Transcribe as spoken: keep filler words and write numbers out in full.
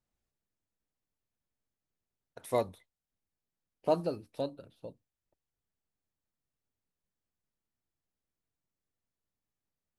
اتفضل. اتفضل اتفضل اتفضل.